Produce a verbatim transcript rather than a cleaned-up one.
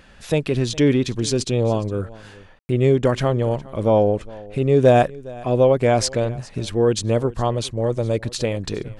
think it his duty to resist any longer. He knew D'Artagnan of old. He knew that, although a Gascon, his words never promised more than they could stand to.